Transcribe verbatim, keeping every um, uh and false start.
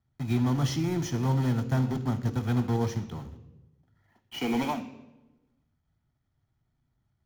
נציגים ממשיים, שלום לנתן גוטמן, כתבנו בוושינגטון. שלום ערן.